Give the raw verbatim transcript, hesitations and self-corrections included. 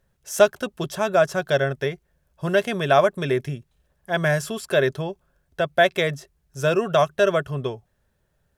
सख़्तु पुछा-ॻाछा करण ते हुन खे मिलावट मिले थी ऐं महसूस करे थो त पैकेज ज़रूरु डॉक्टर वटि हूंदो।